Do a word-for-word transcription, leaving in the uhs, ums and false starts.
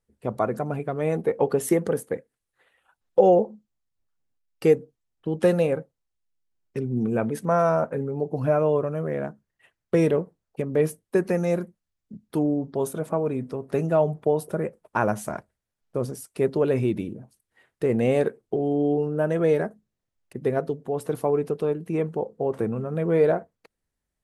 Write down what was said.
que aparezca mágicamente o que siempre esté. O que tú tener el, la misma, el mismo congelador o nevera, pero que en vez de tener tu postre favorito, tenga un postre al azar. Entonces, ¿qué tú elegirías? ¿Tener una nevera que tenga tu postre favorito todo el tiempo o tener una nevera